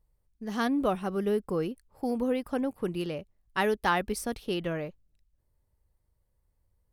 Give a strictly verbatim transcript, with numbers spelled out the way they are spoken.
ধান বঢ়াবলৈ কৈ সোঁ ভৰিখনো খুন্দিলে আৰু তাৰ পিছত সেইদৰে